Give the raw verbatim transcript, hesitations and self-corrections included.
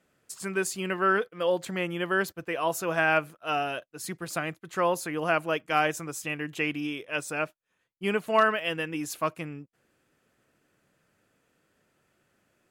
in this universe, in the Ultraman universe, but they also have uh, the Super Science Patrol. So you'll have like guys in the standard J D S F uniform, and then these fucking